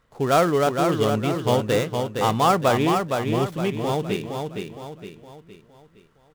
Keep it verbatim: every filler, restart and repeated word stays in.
খুৰাৰ ল'ৰাটোৰ জণ্ডিছ হওঁতে আমাৰ বাৰীৰ মৌচুমী খুৱাওঁতে